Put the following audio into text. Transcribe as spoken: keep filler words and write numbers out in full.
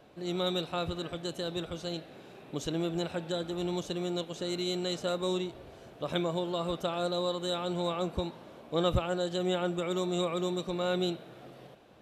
الإمام الحافظ الحجة أبي الحسين مسلم بن الحجاج بن مسلم القشيري النيسابوري رحمه الله تعالى ورضي عنه وعنكم ونفعنا جميعا بعلومه وعلومكم آمين.